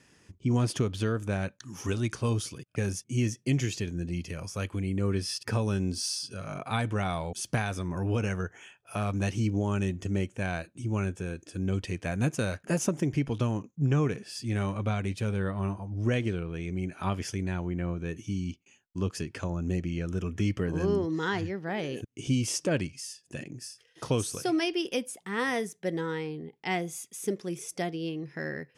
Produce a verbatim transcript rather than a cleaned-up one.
He wants to observe that really closely because he is interested in the details. Like when he noticed Cullen's uh, eyebrow spasm or whatever, um, that he wanted to make that, he wanted to to notate that. And that's a that's something people don't notice, you know, about each other on regularly. I mean, obviously now we know that he looks at Cullen maybe a little deeper than. Oh my, you're right. He studies things closely. So maybe it's as benign as simply studying her